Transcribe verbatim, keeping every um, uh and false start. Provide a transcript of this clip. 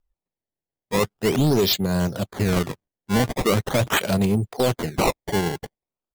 But the Englishman appeared not to attach any importance to it.